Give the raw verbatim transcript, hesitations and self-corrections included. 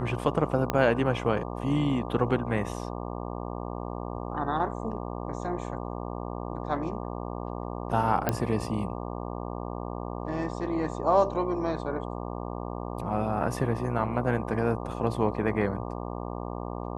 مش الفترة بتاعتك بقى قديمة شوية، في تراب الماس. انا عارفه بس انا مش فاكره بتاع مين. بتاع آسر ياسين. آه سيرياسي، اه تراب الماس عرفته. آه، آسر ياسين عامة انت كده خلاص، هو كده جامد.